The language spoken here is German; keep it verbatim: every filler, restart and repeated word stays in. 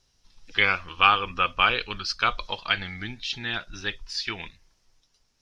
Er waren dabei und es gab auch eine Münchner Sektion.